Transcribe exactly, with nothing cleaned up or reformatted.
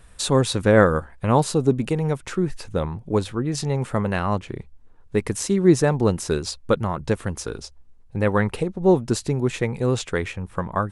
source of error, and also the beginning of truth to them, was reasoning from analogy. They could see resemblances, but not differences, and they were incapable of distinguishing illustration from argument.